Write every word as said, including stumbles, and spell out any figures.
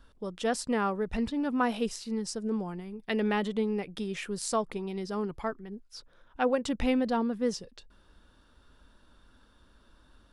Well, just now, repenting of my hastiness of the morning, and imagining that Guiche was sulking in his own apartments, I went to pay Madame a visit.